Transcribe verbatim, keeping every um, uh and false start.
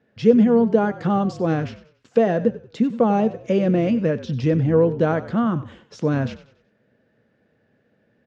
jimharold.com slash Feb twenty-five A M A. That's jimharold.com slash